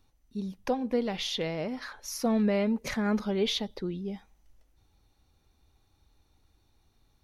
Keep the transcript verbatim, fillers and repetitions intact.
Il tendait la chair sans même craindre les chatouilles.